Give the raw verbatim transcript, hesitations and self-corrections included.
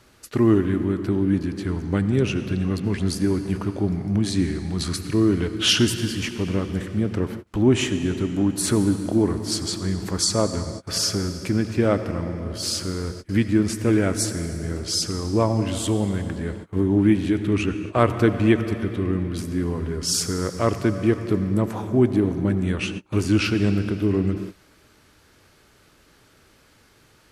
Строили вы это увидите в манеже, это невозможно сделать ни в каком музее. Мы застроили шесть тысяч квадратных метров площади, это будет целый город со своим фасадом, с кинотеатром, с видеоинсталляциями, с лаунж-зоной, где вы увидите тоже арт-объекты, которые мы сделали, с арт-объектом на входе в манеж, разрешение на которое